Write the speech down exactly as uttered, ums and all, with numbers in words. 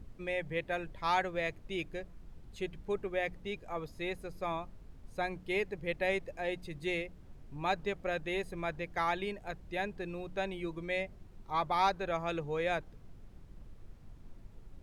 मे भेटल ठाढ़ व्यक्तिक छिटपुट व्यक्तिक अवशेषसँ सङ्केत भेटैत अछि जे मध्य प्रदेश मध्यकालीन अत्यन्त नूतन युगमे आबाद रहल होयत।